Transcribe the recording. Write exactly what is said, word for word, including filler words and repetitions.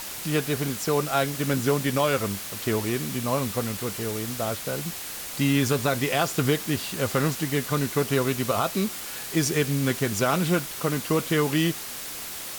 die Definition eigentlich Dimension die neueren Theorien, die neueren Konjunkturtheorien darstellen. Die sozusagen die erste wirklich äh, vernünftige Konjunkturtheorie, die wir hatten, ist eben eine keynesianische Konjunkturtheorie,